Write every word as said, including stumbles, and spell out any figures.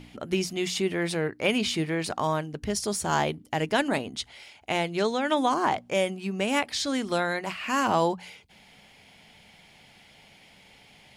these new shooters or any shooters on the pistol side at a gun range. And you'll learn a lot. And you may actually learn how